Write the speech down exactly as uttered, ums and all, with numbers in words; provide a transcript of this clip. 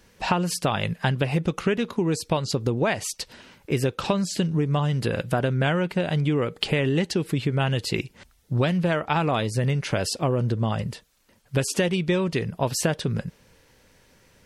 Palestine and the hypocritical response of the West is a constant reminder that America and Europe care little for humanity when their allies and interests are undermined. The steady building of settlement,